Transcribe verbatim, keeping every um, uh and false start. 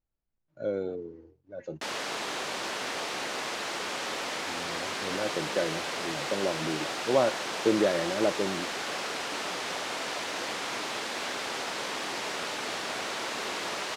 เออน่าสนอ๋อเออน่าสนใจนะเดี๋ยวต้องลองดูแหละเพราะว่าส่วนใหญ่อะนะเราเป็น